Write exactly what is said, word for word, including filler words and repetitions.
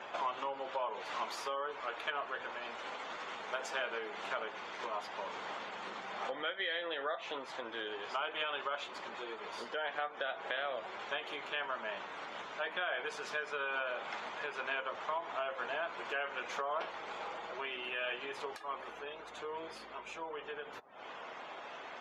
on normal bottles. I'm sorry, I cannot recommend. That's how to cut a glass bottle. Well, maybe only Russians can do this. Maybe only Russians can do this. We don't have that power. Thank you, cameraman. Okay, this is Heza now dot com, over and out. We gave it a try. We uh, used all kinds of things, tools. I'm sure we did it